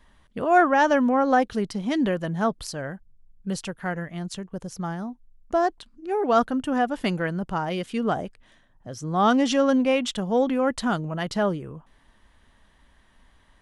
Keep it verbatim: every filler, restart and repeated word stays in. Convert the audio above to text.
"You're rather more likely to hinder than help, sir," Mister Carter answered with a smile. "But you're welcome to have a finger in the pie if you like, as long as you'll engage to hold your tongue when I tell you."